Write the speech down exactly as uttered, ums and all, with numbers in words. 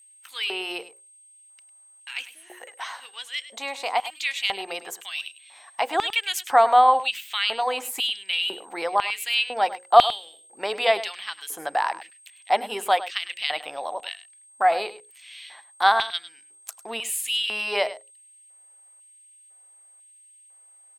I think, who was it? Dear Shandy. I think Dear Shandy made this point. I feel like in this promo, we finally see Nate realizing, like, oh, maybe I don't have this in the bag. And he's, like, kind of panicking a little bit, right? Um, we see